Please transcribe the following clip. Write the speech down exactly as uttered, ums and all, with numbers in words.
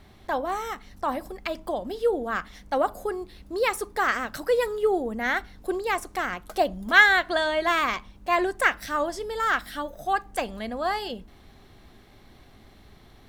แต่ว่าต่อให้คุณไอโกะไม่อยู่อ่ะแต่ว่าคุณมิยาสุกะอ่ะเขาก็ยังอยู่นะคุณมิยาสุกะเก่งมากเลยแหละแกรู้จักเขาใช่ไหมล่ะเขาโคตรเจ๋งเลยนะเว้ย